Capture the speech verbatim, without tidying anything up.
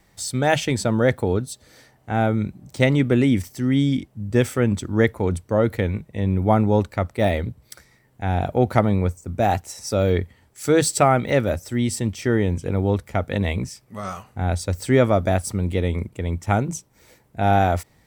smashing some records. Um, can you believe three different records broken in one World Cup game, uh, all coming with the bat? So first time ever, three centurions in a World Cup innings. Wow. Uh, so three of our batsmen getting getting tons. Uh,